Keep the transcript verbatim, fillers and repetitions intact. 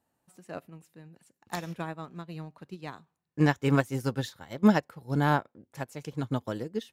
des Eröffnungsfilms, Adam Driver und Marion Cotillard. Nach dem, was Sie so beschreiben, hat Corona tatsächlich noch eine Rolle gespielt?